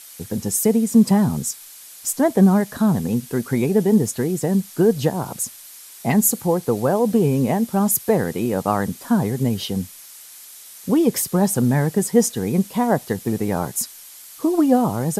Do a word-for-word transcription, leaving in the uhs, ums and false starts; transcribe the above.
into cities and towns, strengthen our economy through creative industries and good jobs, and support the well-being and prosperity of our entire nation. We express America's history and character through the arts, who we are as a